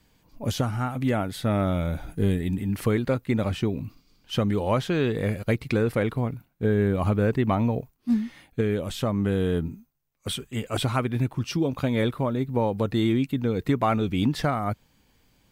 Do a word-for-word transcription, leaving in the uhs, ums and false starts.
Og så har vi altså øh, en, en forældregeneration, som jo også er rigtig glade for alkohol, øh, og har været det i mange år. Mm. Øh, og, som, øh, og, så, og så har vi den her kultur omkring alkohol, ikke? Hvor, hvor det er jo ikke noget, det er bare noget, vi indtager.